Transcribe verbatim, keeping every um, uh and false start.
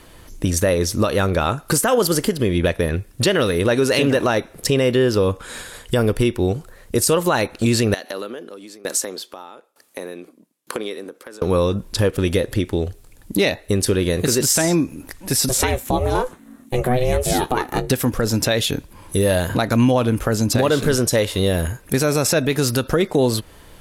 these days, a lot younger. Because Star Wars was a kids movie back then. Generally, like it was aimed yeah. at like teenagers or younger people. It's sort of like using that element or using that same spark and then putting it in the present world to hopefully get people yeah into it again. Because it's, it's the same. It's the, the same formula, ingredients, yeah. but a different presentation. Yeah, like a modern presentation. Modern presentation, yeah. Because as I said, because the prequels